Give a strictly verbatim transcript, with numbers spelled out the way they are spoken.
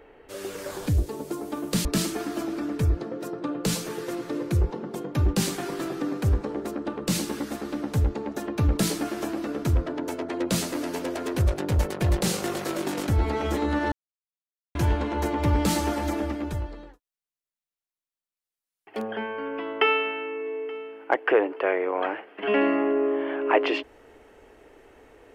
I couldn't tell you why. I just